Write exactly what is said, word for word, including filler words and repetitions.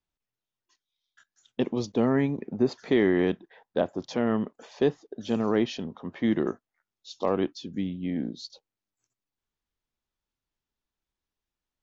It was during this period that the term "fifth-generation computer" started to be used.